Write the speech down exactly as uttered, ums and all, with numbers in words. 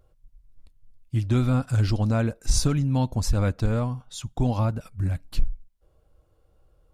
Il devint un journal solidement conservateur sous Conrad Black.